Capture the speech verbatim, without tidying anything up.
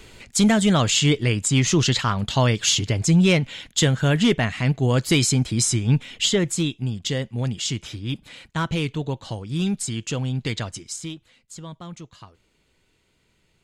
金大军老师累积数十场 T O E I C 实战经验，整合日本、韩国最新题型，设计拟真模拟试题，搭配多国口音及中英对照解析，希望帮助考